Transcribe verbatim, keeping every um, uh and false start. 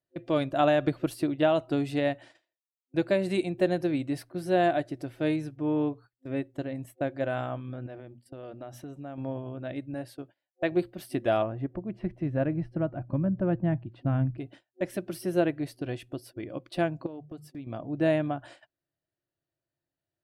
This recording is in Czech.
point, ale já bych prostě udělal to, že do každé internetové diskuze, ať je to Facebook, Twitter, Instagram, nevím co, na Seznamu, na iDnesu, tak bych prostě dal, že pokud se chceš zaregistrovat a komentovat nějaký články, tak se prostě zaregistruješ pod svojí občankou, pod svýma údajema